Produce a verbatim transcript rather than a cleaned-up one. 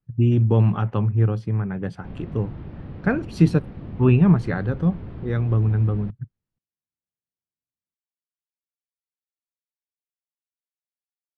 Di bom atom Hiroshima Nagasaki tuh, kan sisa puingnya masih ada tuh, yang bangunan-bangunan.